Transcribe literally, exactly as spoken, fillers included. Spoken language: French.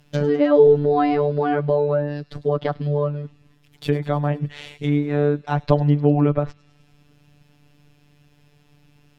Je dirais au moins, au moins un bon euh, trois quatre mois. Là. Ok, quand même. Et euh, à ton niveau, là, parce